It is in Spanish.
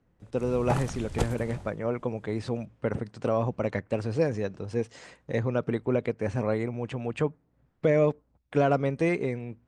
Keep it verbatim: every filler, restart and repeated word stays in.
actor de doblaje, si lo quieres ver en español, como que hizo un perfecto trabajo para captar su esencia. Entonces, es una película que te hace reír mucho, mucho, pero claramente en